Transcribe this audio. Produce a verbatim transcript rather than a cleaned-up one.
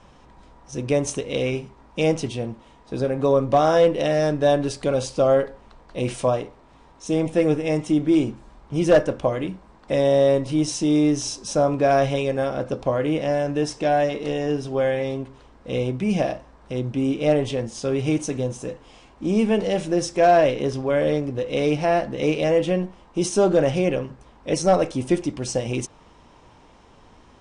is against the A antigen. So it's going to go and bind and then just going to start a fight. Same thing with anti-B. He's at the party and he sees some guy hanging out at the party, and this guy is wearing a B hat, a B antigen, so he hates against it. Even if this guy is wearing the A hat, the A antigen, he's still going to hate him. It's not like he fifty percent hates